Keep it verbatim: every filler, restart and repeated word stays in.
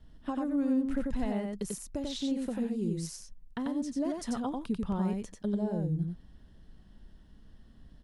Have a room prepared especially for her use, and let her occupy it alone.